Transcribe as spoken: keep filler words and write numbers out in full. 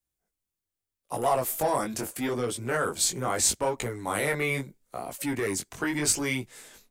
a lot of fun to feel those nerves. You know, I spoke in Miami a few days previously.